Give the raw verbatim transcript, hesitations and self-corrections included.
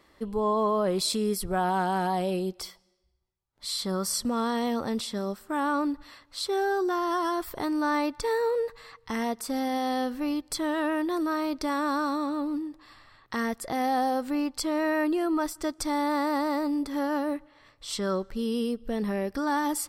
Boy, she's right. She'll smile and she'll frown, she'll laugh and lie down, at every turn and lie down. At every turn you must attend her. She'll peep in her glass,